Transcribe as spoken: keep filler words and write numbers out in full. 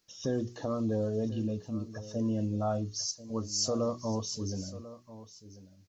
Third calendar regulating Athenian lives was solar or seasonal.